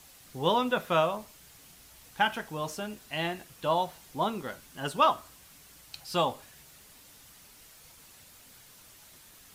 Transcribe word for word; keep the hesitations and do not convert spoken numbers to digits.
Willem Dafoe, Patrick Wilson, and Dolph Lundgren as well. So